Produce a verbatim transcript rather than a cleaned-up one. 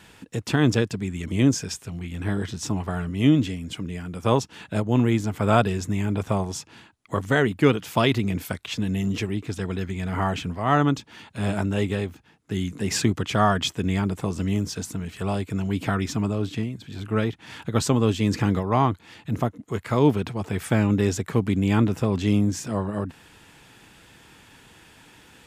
It turns out to be the immune system. We inherited some of our immune genes from Neanderthals. Uh, one reason for that is Neanderthals were very good at fighting infection and injury because they were living in a harsh environment, uh, and they gave the they supercharged the Neanderthals' immune system, if you like, and then we carry some of those genes, which is great. Of course, some of those genes can go wrong. In fact, with COVID, what they found is it could be Neanderthal genes or, or